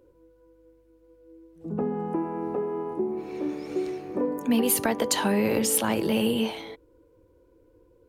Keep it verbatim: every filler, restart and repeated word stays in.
Maybe spread the toes slightly.